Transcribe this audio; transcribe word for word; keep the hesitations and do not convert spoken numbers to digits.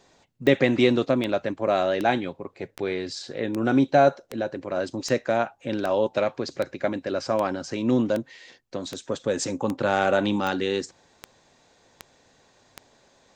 dependiendo también la temporada del año, porque pues en una mitad la temporada es muy seca, en la otra pues prácticamente las sabanas se inundan, entonces pues puedes encontrar animales